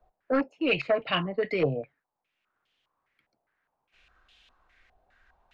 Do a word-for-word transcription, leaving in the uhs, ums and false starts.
Wyt ti eisiau paned o de?